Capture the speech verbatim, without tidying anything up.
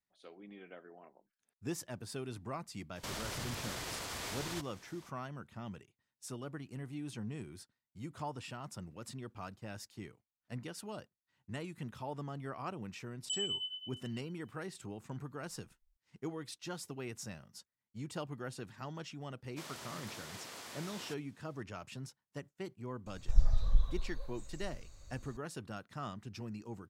So we needed every one of them. This episode is brought to you by Progressive Insurance. Whether you love true crime or comedy, celebrity interviews or news, you call the shots on what's in your podcast queue. And guess what? Now you can call them on your auto insurance too with the Name Your Price tool from Progressive. It works just the way it sounds. You tell Progressive how much you want to pay for car insurance, and they'll show you coverage options that fit your budget. Get your quote today at progressive dot com to join the over